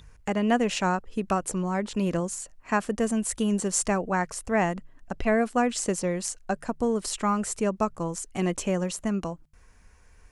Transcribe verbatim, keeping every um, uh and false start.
At another shop, he bought some large needles, half a dozen skeins of stout waxed thread, a pair of large scissors, a couple of strong steel buckles, and a tailor's thimble.